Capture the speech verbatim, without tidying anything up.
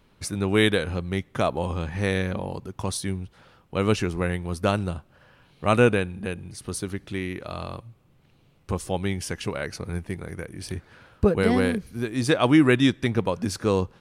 in the way that her makeup or her hair or the costumes, whatever she was wearing, was done, lah, rather than, than specifically uh, performing sexual acts or anything like that, you see. But where, where is it? Are we ready to think about this girl